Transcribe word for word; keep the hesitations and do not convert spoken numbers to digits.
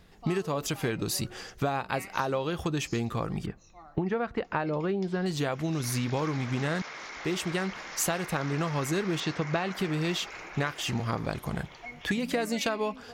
میره تئاتر فردوسی و از علاقه خودش به این کار میگه. اونجا وقتی علاقه این زن جوون و زیبا رو میبینن بهش میگن سر تمرین‌ها حاضر بشه تا بلکه بهش نقشی محول کنن. توی یکی از این شبا